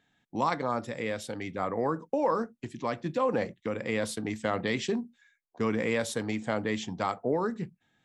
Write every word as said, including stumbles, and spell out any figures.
log on to A S M E dot org, or if you'd like to donate, go to A S M E Foundation, go to A S M E foundation dot org,